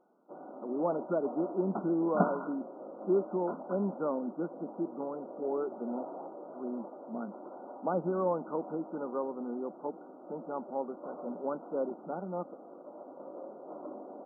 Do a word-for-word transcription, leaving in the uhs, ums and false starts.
We want to try to get into uh, the spiritual end zone just to keep going for the next three months. My hero and co-patron of Relevant Radio, Pope Saint John Paul the Second, once said, it's not enough